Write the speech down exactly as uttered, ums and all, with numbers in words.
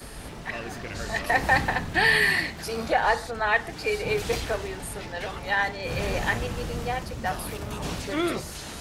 Çünkü aslında artık şey, evde kalıyor sanırım. Yani e, annelerin gerçekten sorumlulukları çok